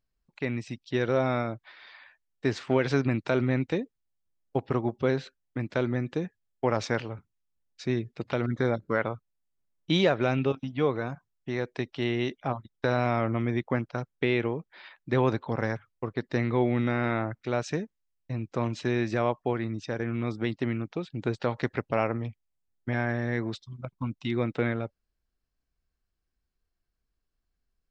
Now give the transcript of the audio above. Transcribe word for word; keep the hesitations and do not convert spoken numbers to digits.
que ni siquiera te esfuerces mentalmente o preocupes mentalmente por hacerlo. Sí, totalmente de acuerdo. Y hablando de yoga, fíjate que ahorita no me di cuenta, pero debo de correr porque tengo una clase, entonces ya va por iniciar en unos veinte minutos, entonces tengo que prepararme. Me gustó hablar contigo, Antonella.